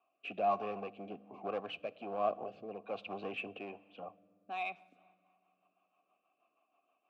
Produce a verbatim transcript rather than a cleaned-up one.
you dialed in, they can get whatever spec you want with a little customization too. So nice.